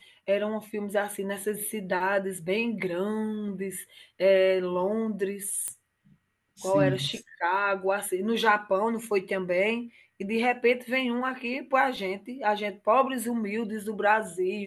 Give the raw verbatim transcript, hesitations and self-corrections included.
Eram filmes assim, nessas cidades bem grandes, eh, Londres, qual era? Sim. Chicago, assim, no Japão, não foi também? E de repente vem um aqui para a gente, a gente pobres e humildes do Brasil.